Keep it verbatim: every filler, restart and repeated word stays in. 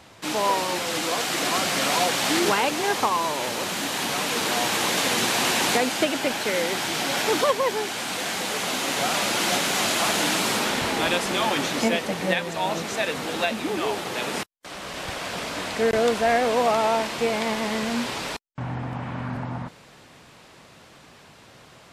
Falls. Wagner Falls. Greg's taking pictures. Let us know, and she said that was all she said is we'll let you know. That was girls are walking.